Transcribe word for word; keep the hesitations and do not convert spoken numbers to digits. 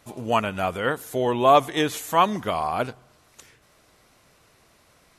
one another, for love is from God.